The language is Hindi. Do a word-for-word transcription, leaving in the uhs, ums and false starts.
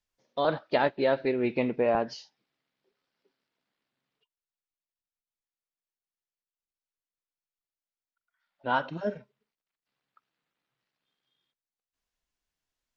और क्या किया फिर वीकेंड पे आज? रात भर?